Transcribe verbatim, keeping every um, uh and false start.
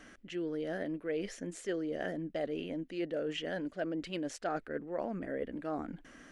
Julia and Grace and Celia and Betty and Theodosia and Clementina Stockard were all married and gone.